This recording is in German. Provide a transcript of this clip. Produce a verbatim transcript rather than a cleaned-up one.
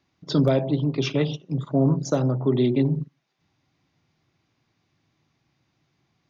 zum weiblichen Geschlecht in Form seiner Kollegin